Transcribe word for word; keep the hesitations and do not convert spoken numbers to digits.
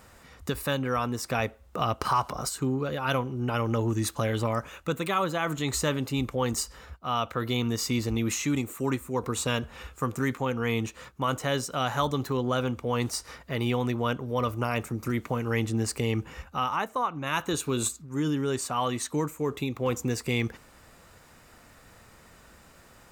defender on this guy uh, Papas, who I don't I don't know who these players are, but the guy was averaging seventeen points uh, per game this season. He was shooting forty-four percent from three-point range. Montez uh, held him to eleven points, and he only went one of nine from three-point range in this game. Uh, I thought Mathis was really, really solid. He scored fourteen points in this game.